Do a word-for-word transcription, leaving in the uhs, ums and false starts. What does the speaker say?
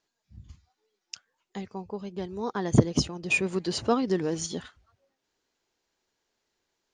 Elle concourt également à la sélection de chevaux de sport et de loisir.